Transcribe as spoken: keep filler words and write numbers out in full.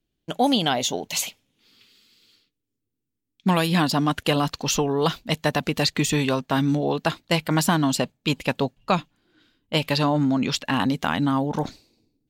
ominaisuutesi? Mulla on ihan samat kelat kuin sulla, että tätä pitäisi kysyä joltain muulta. Ehkä mä sanon se pitkä tukka. Ehkä se on mun just ääni tai nauru.